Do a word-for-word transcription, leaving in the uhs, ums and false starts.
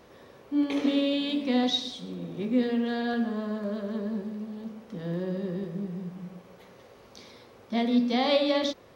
békességre lettek. Teli teljes